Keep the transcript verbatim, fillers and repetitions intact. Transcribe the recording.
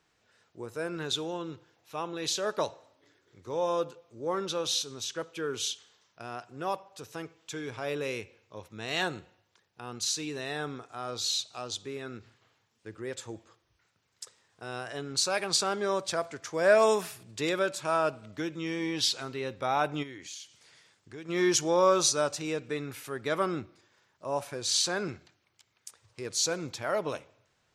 within his own family circle. God warns us in the Scriptures uh, not to think too highly of men and see them as, as being the great hope. Uh, in Second Samuel chapter twelve, David had good news and he had bad news. Good news was that he had been forgiven of his sin. He had sinned terribly.